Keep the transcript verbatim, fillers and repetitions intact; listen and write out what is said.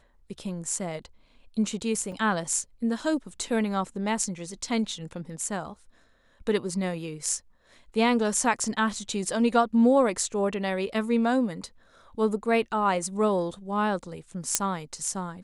the king said, introducing Alice in the hope of turning off the messenger's attention from himself. But it was no use. The Anglo-Saxon attitudes only got more extraordinary every moment, while the great eyes rolled wildly from side to side.